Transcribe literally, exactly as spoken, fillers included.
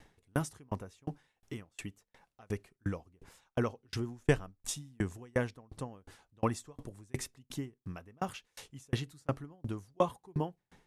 l'instrumentation et ensuite avec l'orgue. Alors, je vais vous faire un petit voyage dans le temps, dans l'histoire pour vous expliquer ma démarche. Il s'agit tout simplement de voir comment